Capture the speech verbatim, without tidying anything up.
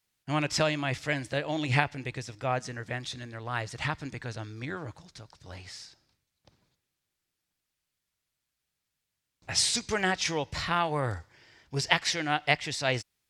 I want to tell you, my friends, that only happened because of God's intervention in their lives. It happened because a miracle took place. A supernatural power was exercised